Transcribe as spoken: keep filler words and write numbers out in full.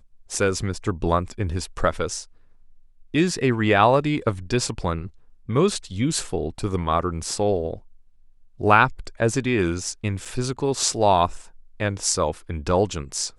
says Mister Blunt in his preface, is a reality of discipline most useful to the modern soul, lapped as it is in physical sloth and self-indulgence.